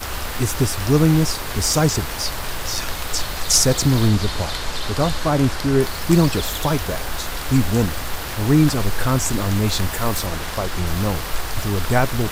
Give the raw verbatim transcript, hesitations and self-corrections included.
It's this willingness, decisiveness, that sets Marines apart. With our fighting spirit, we don't just fight battles, we win them. Marines are the constant our nation counts on to fight the unknown. Through adaptable